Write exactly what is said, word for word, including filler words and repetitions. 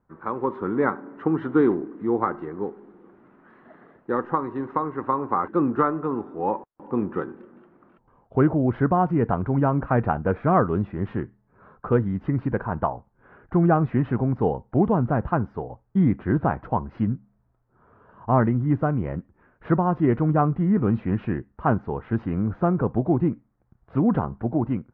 盘活存量，充实队伍，优化结构。要创新方式方法，更专、更活、更准。回顾十八届党中央开展的十二轮巡视，可以清晰地看到，中央巡视工作不断在探索，一直在创新。二零一三年，十八届中央第一轮巡视探索实行三个不固定：组长不固定、